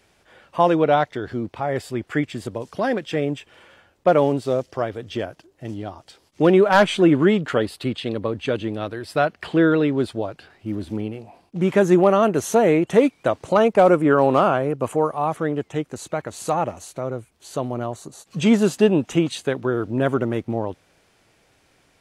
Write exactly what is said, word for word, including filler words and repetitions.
Hollywood actor who piously preaches about climate change, but owns a private jet and yacht. When you actually read Christ's teaching about judging others, that clearly was what he was meaning. Because he went on to say, take the plank out of your own eye before offering to take the speck of sawdust out of someone else's. Jesus didn't teach that we're never to make moral